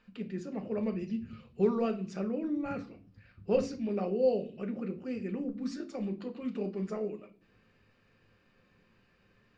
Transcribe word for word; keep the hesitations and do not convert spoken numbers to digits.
sekete se makgolo a mabedi ho lwantsha le ho lahlwa ho se molaong wa dikgwerekgwere le ho busetsa motlotlo ditoropong tsa rona.